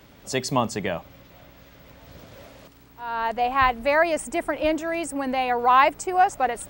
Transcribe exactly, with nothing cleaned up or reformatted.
six months ago. Uh, they had various different injuries when they arrived to us, but it's